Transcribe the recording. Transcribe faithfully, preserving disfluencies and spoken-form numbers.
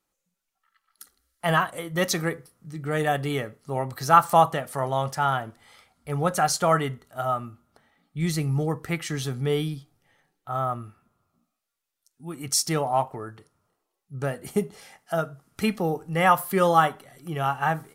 And I that's a great great idea, Laura, because I fought that for a long time. And once I started um, using more pictures of me, um, it's still awkward. But it, uh, people now feel like, you know, I've